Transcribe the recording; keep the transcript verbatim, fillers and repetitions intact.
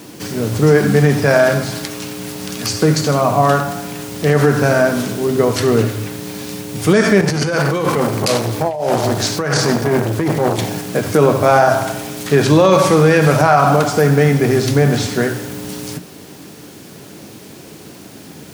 you know, through it many times. It speaks to my heart every time we go through it. Philippians is that book of, of Paul's expressing to the people at Philippi his love for them and how much they mean to his ministry.